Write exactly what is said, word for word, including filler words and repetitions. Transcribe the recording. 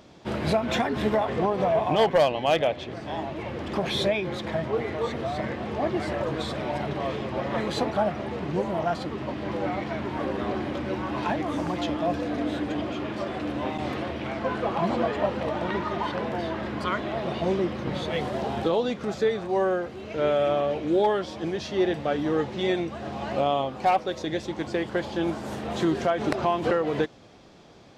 Because I'm trying to figure out where the... Uh, no problem, I got you. Crusades kind of... What is it, Crusades? It was some kind of movement last week. I don't know much about that situation. I don't know much about the Holy Crusades. Sorry? The Holy Crusades. The Holy Crusades were uh, wars initiated by European uh, Catholics, I guess you could say Christians, to try to conquer what they